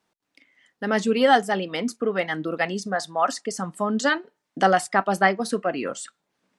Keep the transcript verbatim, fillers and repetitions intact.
La majoria dels aliments provenen d'organismes morts que s'enfonsen de les capes d'aigua superiors.